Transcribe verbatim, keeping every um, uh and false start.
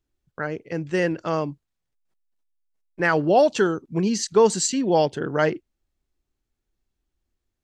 right? And then um, now Walter, when he goes to see Walter, right,